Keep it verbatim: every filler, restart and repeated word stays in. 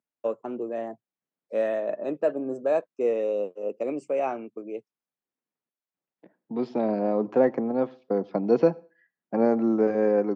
آه، الحمد لله يعني. آآ أنت بالنسبة لك آآ كلمني شوية عن كليتك. بُص، أنا قُلت لك إن أنا في في هندسة، أنا ال